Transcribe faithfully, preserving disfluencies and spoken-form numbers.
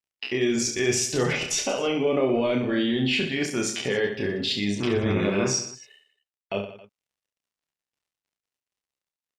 is is storytelling one oh one, where you introduce this character and she's giving mm-hmm. us a